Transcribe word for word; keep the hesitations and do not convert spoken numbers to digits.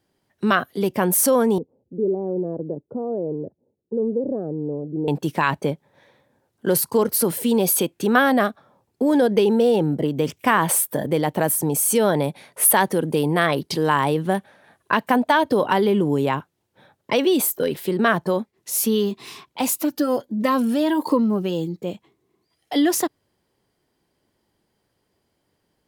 Ma le canzoni di Leonard Cohen non verranno dimenticate. Lo scorso fine settimana uno dei membri del cast della trasmissione Saturday Night Live ha cantato Alleluia. Hai visto il filmato? Sì, è stato davvero commovente. Lo sapevo.